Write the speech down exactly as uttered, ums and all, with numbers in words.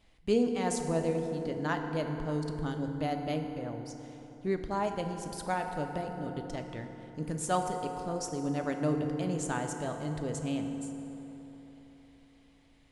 Being asked whether he did not get imposed upon with bad bank bills, he replied that he subscribed to a banknote detector and consulted it closely whenever a note of any size fell into his hands.